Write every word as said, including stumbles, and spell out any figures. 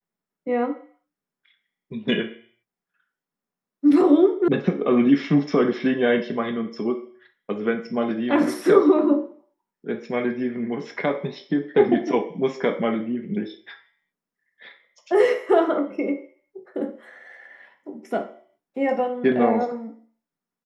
Ja. Nee. Warum? Also die Flugzeuge fliegen ja eigentlich immer hin und zurück. Also wenn es Malediven Ach Muscat, so. wenn es Malediven Muscat nicht gibt, dann gibt es auch Muscat Malediven nicht. Okay. Upsa. Ja, dann, Genau. ähm,